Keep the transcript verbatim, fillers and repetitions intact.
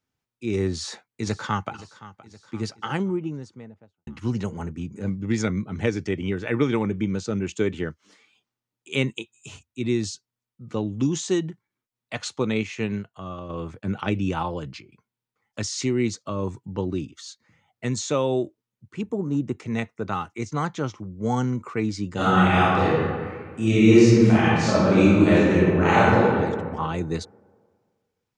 is is a cop out, because I'm reading this manifesto. I really don't want to be. Um, the reason I'm, I'm hesitating here is I really don't want to be misunderstood here, and it, it is the lucid explanation of an ideology, a series of beliefs, and so people need to connect the dots. It's not just one crazy guy out there. It is, in fact, somebody who has been radicalized by this